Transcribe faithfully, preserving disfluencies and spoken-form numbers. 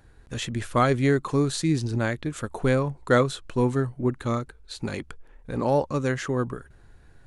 There should be five-year closed seasons enacted for quail, grouse, plover, woodcock, snipe, and all other shorebirds.